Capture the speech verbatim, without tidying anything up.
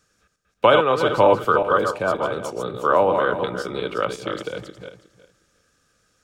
Biden also called for a price cap on insulin for all Americans in the address Tuesday.